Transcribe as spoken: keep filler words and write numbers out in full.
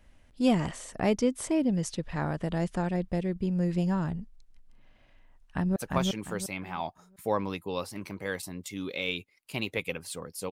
Yes, I did say to Mister Power that I thought I'd better be moving on. I'm a, It's a I'm a, question for I'm a, Sam Howell for Malik Willis in comparison to a Kenny Pickett of sorts. So